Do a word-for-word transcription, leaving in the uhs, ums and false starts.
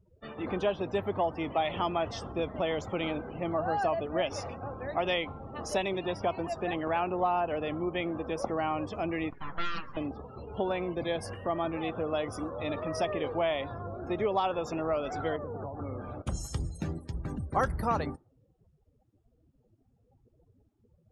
You can judge the difficulty by how much the player is putting him or herself at risk. Are they sending the disc up and spinning around a lot? Are they moving the disc around underneath and pulling the disc from underneath their legs in a consecutive way? If they do a lot of those in a row, that's a very difficult move. Art Coddington.